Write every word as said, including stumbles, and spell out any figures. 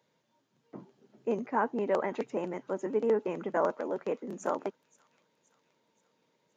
Incognito Entertainment was a video game developer located in Salt Lake.